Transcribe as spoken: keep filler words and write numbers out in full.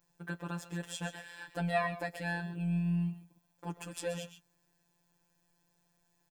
po raz pierwszy, to miałem takie mm, poczucie, że